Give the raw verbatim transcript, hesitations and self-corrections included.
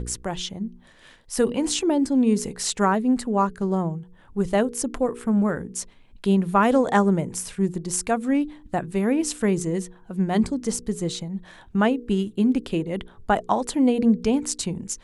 expression. So instrumental music striving to walk alone, without support from words, gained vital elements through the discovery that various phrases of mental disposition might be indicated by alternating dance tunes